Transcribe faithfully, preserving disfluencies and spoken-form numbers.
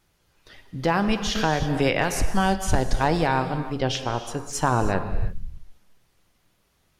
Damit schreiben wir erstmals seit drei Jahren wieder schwarze Zahlen.